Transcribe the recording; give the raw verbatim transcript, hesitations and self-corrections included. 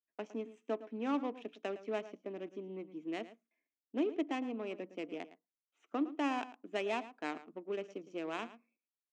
właśnie stopniowo przekształciła się w ten rodzinny biznes. No i pytanie moje do Ciebie, skąd ta zajawka w ogóle się wzięła